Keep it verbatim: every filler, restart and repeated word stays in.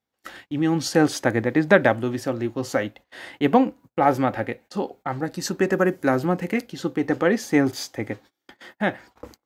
Immune sales থাকে, that is the WB sell leucocyte, এবং plasma থাকে। সো আমরা কিছু পেতে পারি প্লাজমা থেকে, কিছু পেতে পারি সেলস থেকে। হ্যাঁ,